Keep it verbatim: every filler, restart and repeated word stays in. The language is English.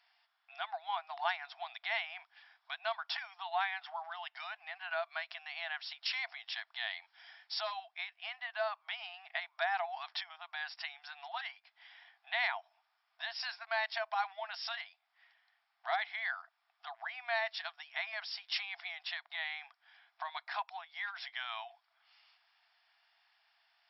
Number one, the Lions won the game, but number two, the Lions were really good and ended up making the N F C Championship game. So it ended up being a battle of two of the best teams in the league. Now, this is the matchup I want to see. Right here, the rematch of the A F C Championship game from a couple of years ago.